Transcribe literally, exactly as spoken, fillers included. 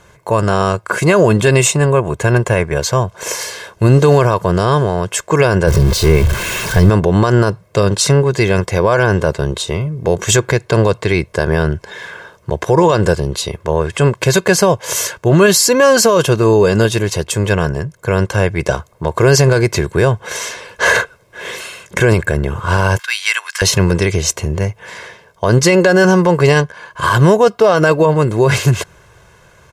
거나 그냥 온전히 쉬는 걸 못하는 타입이어서 운동을 하거나 뭐 축구를 한다든지 아니면 못 만났던 친구들이랑 대화를 한다든지 뭐 부족했던 것들이 있다면 뭐 보러 간다든지 뭐 좀 계속해서 몸을 쓰면서 저도 에너지를 재충전하는 그런 타입이다. 뭐 그런 생각이 들고요. 그러니까요. 아, 또 이해를 못 하시는 분들이 계실 텐데 언젠가는 한번 그냥 아무것도 안 하고 한번 누워있는